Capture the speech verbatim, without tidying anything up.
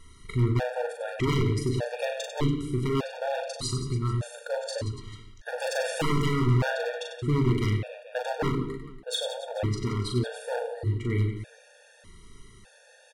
Something I forgotten.